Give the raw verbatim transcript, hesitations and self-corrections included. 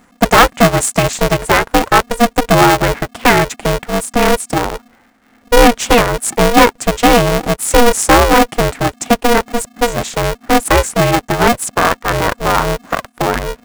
The doctor was stationed exactly opposite the door when her carriage came to a standstill. Mere chance, and yet to Jane it seemed so like him to have taken up his position precisely at the right spot on that long platform.